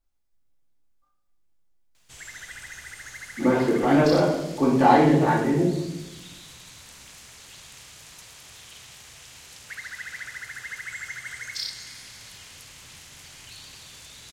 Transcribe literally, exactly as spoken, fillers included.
بس انا بقى كنت عايز اتعلمه